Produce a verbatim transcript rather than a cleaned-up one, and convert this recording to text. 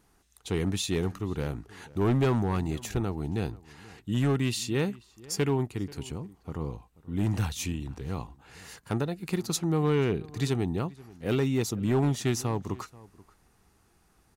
저희 엠비씨 예능 프로그램 놀면 뭐하니에 출연하고 있는 이효리 씨의 새로운 캐릭터죠. 바로 린다 G인데요. 간단하게 캐릭터 설명을 드리자면요. 엘에이에서 미용실 사업으로 크...